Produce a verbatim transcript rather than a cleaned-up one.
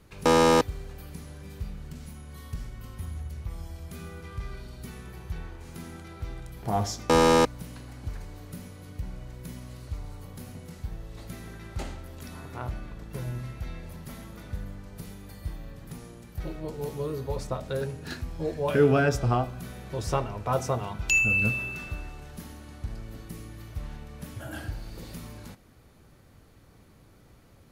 Pass. What, what, what is, what's that then? What, what? Who wears the hat? Oh, Santa, bad Santa. There we go.